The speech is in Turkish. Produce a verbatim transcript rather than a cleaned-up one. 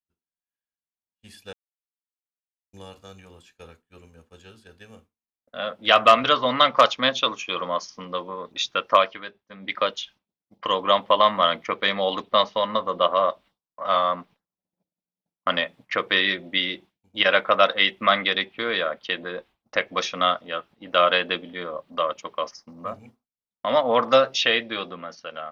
hislerden yola çıkarak yorum yapacağız ya, değil mi? Ya ben biraz ondan kaçmaya çalışıyorum aslında. Bu işte takip ettiğim birkaç program falan var. Yani köpeğim olduktan sonra da daha um, hani köpeği bir yere kadar eğitmen gerekiyor ya. Kedi tek başına ya, idare edebiliyor daha çok aslında. Hı hı. Ama orada şey diyordu mesela.